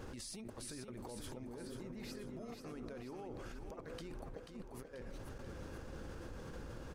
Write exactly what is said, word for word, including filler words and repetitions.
e cinco ou seis helicópteros como esse e distribui no interior para que, que